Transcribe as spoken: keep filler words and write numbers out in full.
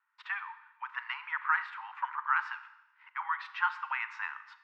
Two, with the Name Your Price tool from Progressive. It works just the way it sounds.